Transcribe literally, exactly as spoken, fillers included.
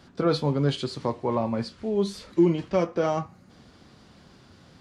Trebuie să mă gândesc ce să fac cu ăla, am mai spus. Unitatea